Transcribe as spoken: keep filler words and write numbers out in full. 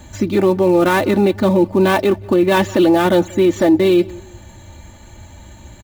sigiro bongora irne kan hunkuna irko ga silngaran sai sande